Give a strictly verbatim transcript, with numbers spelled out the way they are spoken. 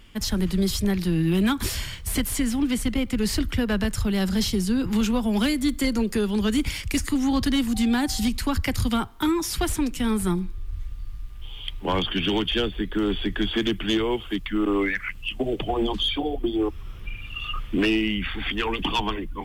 Des demi-finales de N un. Cette saison, le V C P a été le seul club à battre les Havrais chez eux. Vos joueurs ont réédité donc euh, vendredi. Qu'est-ce que vous retenez vous du match? Victoire quatre-vingt-un soixante-quinze. Bon, ce que je retiens, c'est que c'est que c'est les playoffs et que effectivement on prend une option, mais mais il faut finir le travail.